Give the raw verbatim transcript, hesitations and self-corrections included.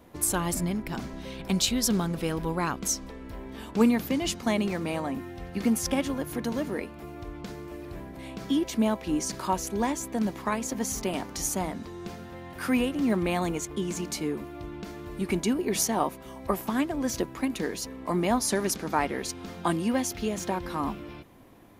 size, and income, and choose among available routes. When you're finished planning your mailing, you can schedule it for delivery. Each mail piece costs less than the price of a stamp to send. Creating your mailing is easy too. You can do it yourself or find a list of printers or mail service providers on U S P S dot com.